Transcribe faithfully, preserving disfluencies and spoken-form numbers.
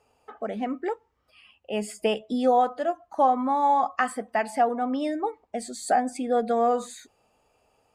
por ejemplo, este, y otro, cómo aceptarse a uno mismo. Esos han sido dos